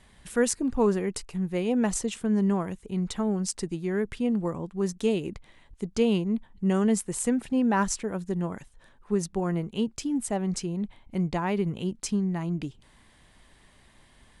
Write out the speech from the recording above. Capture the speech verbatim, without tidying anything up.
The first composer to convey a message from the north in tones to the European world was Gade, the Dane known as the Symphony Master of the North, who was born in eighteen seventeen and died in eighteen ninety.